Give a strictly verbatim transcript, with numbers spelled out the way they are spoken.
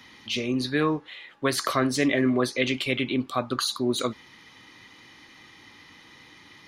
Janesville, Wisconsin and was educated in public schools of